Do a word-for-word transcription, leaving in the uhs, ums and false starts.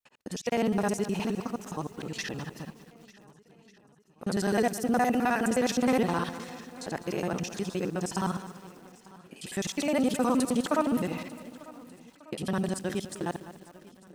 Stellen Sie den Kopf auf, Briefschnappe. Unsere letzten beiden waren sehr schnell da, sagte er und strich ihr übers Haar. Ich verstehe nicht, warum sie nicht kommen will. Ich nahm das Berichtsblatt.